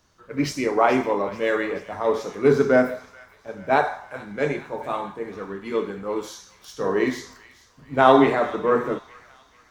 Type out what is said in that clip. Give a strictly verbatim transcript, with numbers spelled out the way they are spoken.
at least the arrival of Mary at the house of Elizabeth, and that and many profound things are revealed in those stories. Now we have the birth of